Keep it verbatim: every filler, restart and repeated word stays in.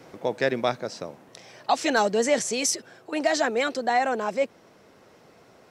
em qualquer embarcação. Ao final do exercício, o engajamento da aeronave